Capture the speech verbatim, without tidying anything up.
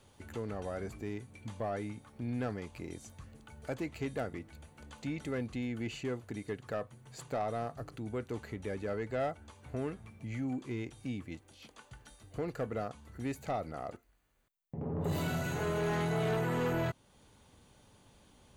Corona virus ਦੇ ਬਾਈ ਨਵੇਂ case. ਅਤੇ ਖੇਡਾਂ ਵਿੱਚ ਟੀ ਟਵੈਂਟੀ ਵਿਸ਼ਵ ਕ੍ਰਿਕਟ ਕੱਪ ਸਤਾਰਾਂ ਅਕਤੂਬਰ ਤੋਂ ਖੇਡਿਆ ਜਾਵੇਗਾ ਹੁਣ ਯੂ ਏ ਈ ਵਿੱਚ। ਹੁਣ ਖਬਰਾਂ ਵਿਸਥਾਰ ਨਾਲ।